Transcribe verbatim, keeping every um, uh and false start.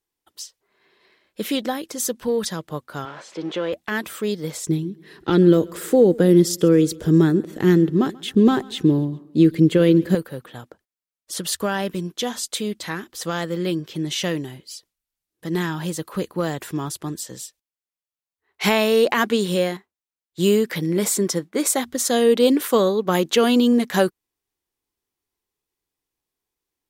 If you'd like to support our podcast, enjoy ad-free listening, unlock four bonus stories per month, and much, much more, you can join Coco Club. Subscribe in just two taps via the link in the show notes. But now, here's a quick word from our sponsors. Hey, Abby here. You can listen to this episode in full by joining the Coco